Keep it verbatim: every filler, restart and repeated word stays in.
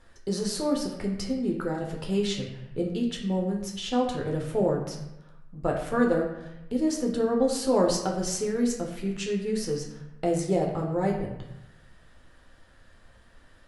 is a source of continued gratification in each moment's shelter it affords, but further, it is the durable source of a series of future uses as yet unripened.